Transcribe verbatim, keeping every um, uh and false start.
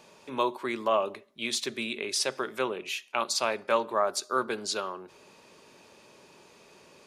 Mokri Lug used to be a separate village outside Belgrade's urban zone.